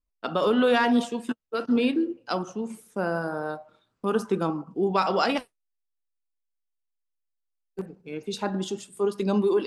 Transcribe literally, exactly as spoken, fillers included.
بقول له يعني شوف لايت ميل او شوف آه، فورست جامب وب- واي، يعني مفيش حد بيشوف فورست جامب ويقول